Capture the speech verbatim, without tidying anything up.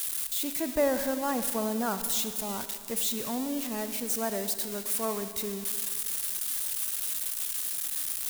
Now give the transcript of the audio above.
She could bear her life well enough, she thought, if she only had his letters to look forward to.